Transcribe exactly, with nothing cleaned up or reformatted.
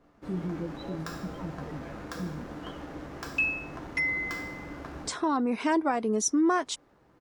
Tom, your handwriting is much